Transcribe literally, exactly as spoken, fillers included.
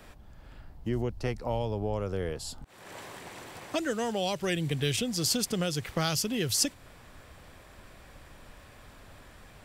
you would take all the water there is. Under normal operating conditions, the system has a capacity of six